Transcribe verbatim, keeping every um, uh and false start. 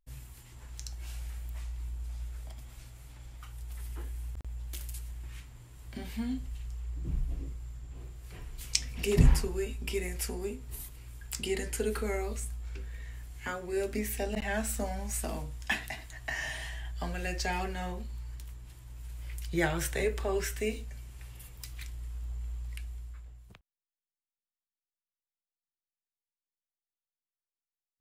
Mm-hmm. Get into it. Get into it. Get into the curls. I will be selling hair soon, so I'm gonna let y'all know. Y'all stay posted.